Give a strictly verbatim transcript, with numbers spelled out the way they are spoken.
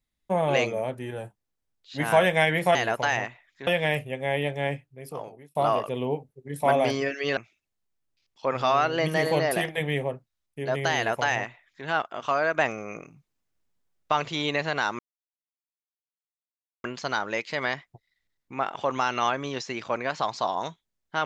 อ๋อเล็งเหรอดีเลยวิใช่เคราะห์ยังไงวิเคราะห์แล้วแต่ของของคือยังไงยังไงยังไงในส่วนเอาของวิเคราะห์เราอยากจะรู้วิเคราะห์อะไรมันมีมันมีคนเขาอืมเล่นได้มีกี่คนทีเรื่อยๆแหละมหนึ่งมีกี่คนทีมแล้วหนึ่งมีแต่แล้วแต่กี่คนครับคือถ้าเขาจะแบ่งบางทีในสนามมันสนามเล็กใช่ไหมมาคนมาน้อยมีอยู่สี่คนก็สองสอง